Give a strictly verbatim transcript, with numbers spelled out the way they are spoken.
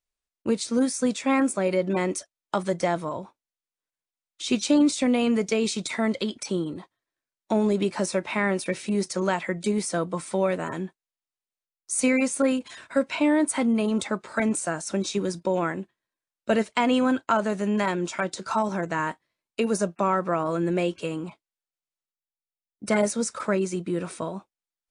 which loosely translated meant of the devil. She changed her name the day she turned eighteen, only because her parents refused to let her do so before then. Seriously, her parents had named her Princess when she was born, but if anyone other than them tried to call her that, it was a bar brawl in the making. Des was crazy beautiful.